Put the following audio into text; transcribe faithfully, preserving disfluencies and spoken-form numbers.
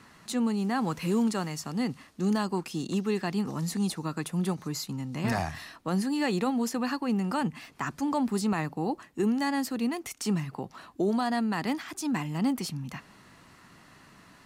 주문이나 뭐 대웅전에서는 눈하고 귀, 입을 가린 원숭이 조각을 종종 볼 수 있는데요. 네. 원숭이가 이런 모습을 하고 있는 건 나쁜 건 보지 말고 음란한 소리는 듣지 말고 오만한 말은 하지 말라는 뜻입니다.